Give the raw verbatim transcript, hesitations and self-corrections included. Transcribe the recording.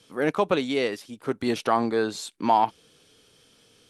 in a couple of years, he could be as strong as Mark